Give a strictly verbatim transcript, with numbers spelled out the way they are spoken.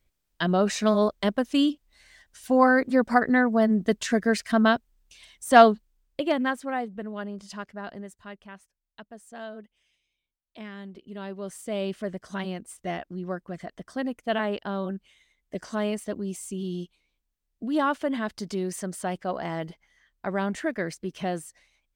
emotional empathy for your partner when the triggers come up. So again, that's what I've been wanting to talk about in this podcast episode. And, you know, I will say for the clients that we work with at the clinic that I own, the clients that we see, we often have to do some psycho ed around triggers because